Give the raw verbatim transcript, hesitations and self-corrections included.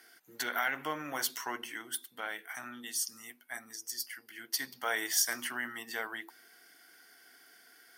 The album was produced by Ainley Snip and is distributed by Century Media Records.